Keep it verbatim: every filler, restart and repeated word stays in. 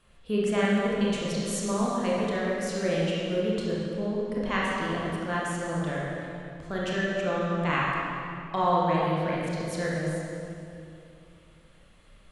He examined with interest a small hypodermic syringe loaded to the full capacity of its glass cylinder, plunger drawn back, all ready for instant service.